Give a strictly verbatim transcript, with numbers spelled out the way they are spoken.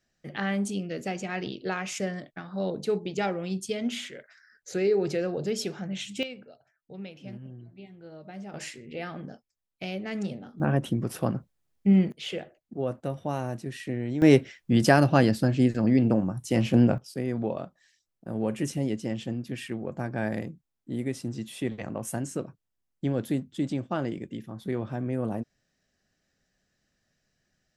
安安静静的在家里拉伸，然后就比较容易坚持。所以我觉得我最喜欢的是这个，我每天可能练个半小时这样的。哎、嗯，那你呢？那还挺不错呢。嗯，是我的话，就是因为瑜伽的话也算是一种运动嘛，健身的，所以我，呃，我之前也健身，就是我大概一个星期去两到三次吧，因为我最最近换了一个地方，所以我还没有来。